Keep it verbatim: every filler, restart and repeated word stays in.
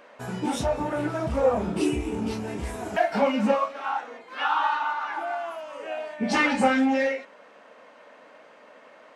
James and